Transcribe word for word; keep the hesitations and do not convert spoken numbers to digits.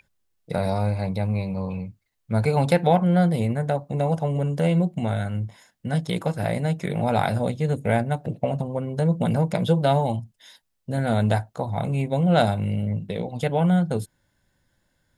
Trời ơi, hàng trăm ngàn người. Mà cái con chatbot nó thì nó đâu cũng đâu có thông minh tới mức mà nó chỉ có thể nói chuyện qua lại thôi, chứ thực ra nó cũng không có thông minh tới mức mình nó có cảm xúc đâu. Nên là đặt câu hỏi nghi vấn là ừm, liệu con chatbot nó thực